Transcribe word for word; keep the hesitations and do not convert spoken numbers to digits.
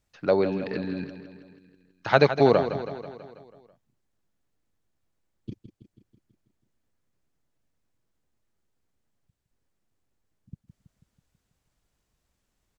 لو ال... ال... اتحاد الكورة